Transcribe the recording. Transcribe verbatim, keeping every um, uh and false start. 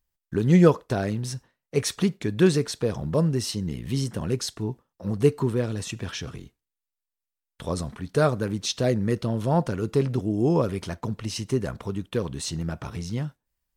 Le New York Times explique que deux experts en bande dessinée visitant l'expo ont découvert la supercherie. Trois ans plus tard, David Stein met en vente à l'hôtel Drouot, avec la complicité d'un producteur de cinéma parisien,